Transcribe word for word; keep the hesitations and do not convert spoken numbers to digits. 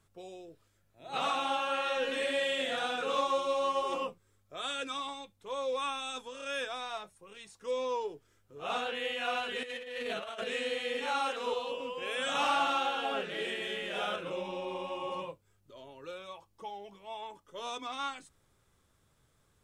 Paul. Allez allô, à Nantes, au Havre et à Frisco. Allez, allez, allez allô, et allez allô, dans leur camp grand comme un